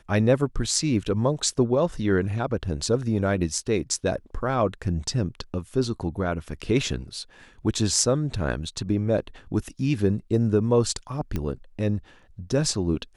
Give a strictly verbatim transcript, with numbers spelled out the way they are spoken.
I never perceived amongst the wealthier inhabitants of the United States that proud contempt of physical gratifications, which is sometimes to be met with even in the most opulent and dissolute